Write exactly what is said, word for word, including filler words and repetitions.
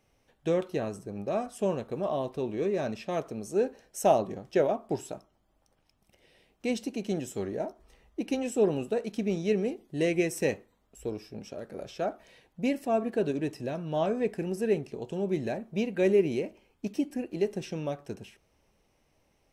dört yazdığımda son rakamı altı oluyor. Yani şartımızı sağlıyor. Cevap Bursa. Geçtik ikinci soruya. İkinci sorumuzda iki bin yirmi L G S soruşturmuş arkadaşlar. Bir fabrikada üretilen mavi ve kırmızı renkli otomobiller bir galeriye iki tır ile taşınmaktadır.